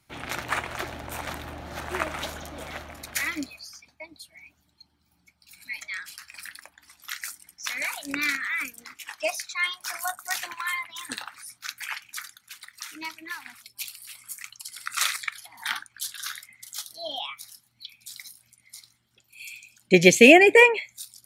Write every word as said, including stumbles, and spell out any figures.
I'm just adventuring right now. So right now, I'm just trying to look for some wild animals. You never know what to look for. So, yeah. Did you see anything?